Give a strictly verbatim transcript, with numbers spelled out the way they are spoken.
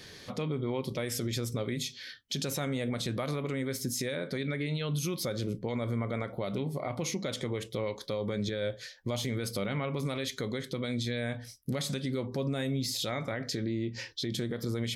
To by było tutaj sobie się zastanowić, czy czasami jak macie bardzo dobrą inwestycję, to jednak jej nie odrzucać, bo ona wymaga nakładów, a poszukać kogoś, kto, kto będzie waszym inwestorem, albo znaleźć kogoś, kto będzie właśnie takiego podnajmistrza, tak, czyli, czyli człowieka, który zajmie się